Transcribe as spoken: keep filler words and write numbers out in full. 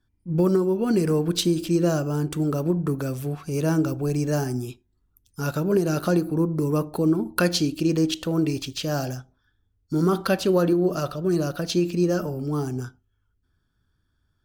Buno bubonero obukiikirira abantu nga buddugavu era nga bweriraanye. Akabonero akali ku ludda olwa kkono kakiikirira ekitonde ekikyala. Mu makkati waliwo akabonero akakiikirira omwana.